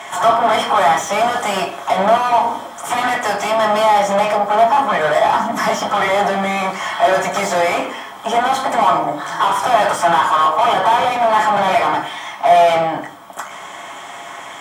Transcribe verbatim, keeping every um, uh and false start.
Αυτό που με έχει κουράσει είναι ότι ενώ φαίνεται ότι είμαι μια γυναίκα που είναι πάρα πολύ ωραία, έχει πολύ έντονη ερωτική ζωή, γεννάω σπίτι μόνη μου. Αυτό είναι το στενάχωρο. Όλα τα άλλα είναι να είχαμε να λέγαμε. Ε,